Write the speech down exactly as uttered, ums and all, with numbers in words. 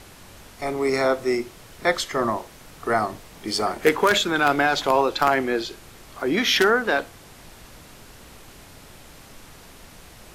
and we have the external ground design. A question that I'm asked all the time is, are you sure that